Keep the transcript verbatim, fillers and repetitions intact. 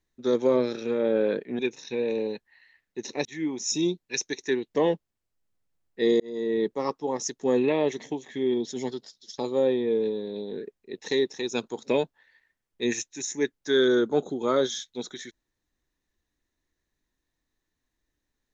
d'avoir euh, une d'être euh, d'être assidu aussi, respecter le temps. Et par rapport à ces points-là, je trouve que ce genre de, de travail euh, est très très important. Et je te souhaite euh, bon courage dans ce que tu